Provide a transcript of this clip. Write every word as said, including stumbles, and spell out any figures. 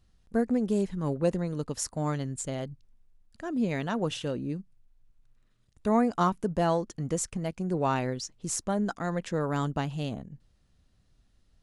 Bergman gave him a withering look of scorn and said, "Come here, and I will show you." Throwing off the belt and disconnecting the wires, he spun the armature around by hand.